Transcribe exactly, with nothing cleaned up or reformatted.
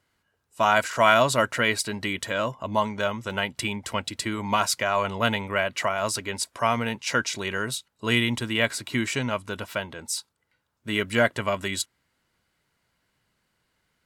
Five trials are traced in detail, among them the nineteen twenty-two Moscow and Leningrad trials against prominent church leaders, leading to the execution of the defendants. The objective of these